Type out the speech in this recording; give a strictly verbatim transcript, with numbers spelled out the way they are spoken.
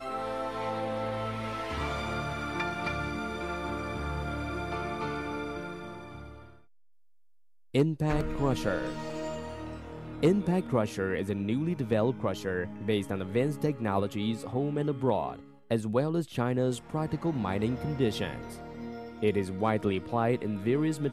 Impact Crusher. Impact Crusher is a newly developed crusher based on advanced technologies home and abroad, as well as China's practical mining conditions. It is widely applied in various